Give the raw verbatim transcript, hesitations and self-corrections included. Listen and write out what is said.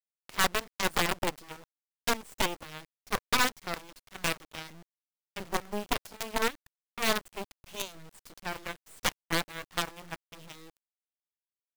Heaven ever bid you, and stay there till I tell you to come out again. And when we get to New York, I'll take pains to tell your stepfather how you have behaved.